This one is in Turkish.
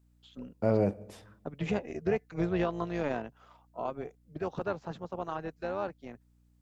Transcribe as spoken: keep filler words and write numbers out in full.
Evet. Abi düşe, direkt gözüme canlanıyor yani. Abi bir de o kadar saçma sapan adetler var ki yani.